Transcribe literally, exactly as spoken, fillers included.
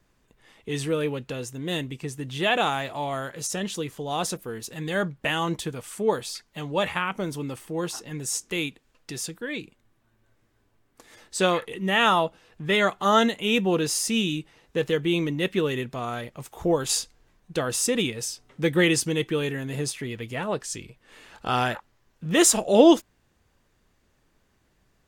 is really what does them in, because the Jedi are essentially philosophers and they're bound to the Force. And what happens when the Force and the state disagree? So now they are unable to see that they're being manipulated by, of course, Darth Sidious, the greatest manipulator in the history of the galaxy. Uh, this whole